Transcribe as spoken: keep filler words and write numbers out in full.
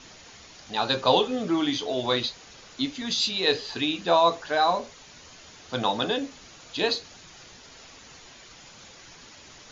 Now the golden rule is always, if you see a three dark cloud phenomenon, just